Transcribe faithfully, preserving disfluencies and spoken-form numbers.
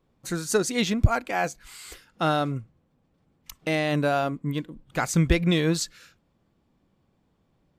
Association podcast. Um, and um, you know, got some big news.